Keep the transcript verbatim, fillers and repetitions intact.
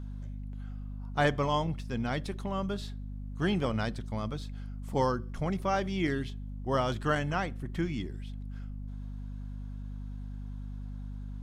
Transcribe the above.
I have belonged to the Knights of Columbus, Greenville Knights of Columbus, for twenty-five years, where I was Grand Knight for two years.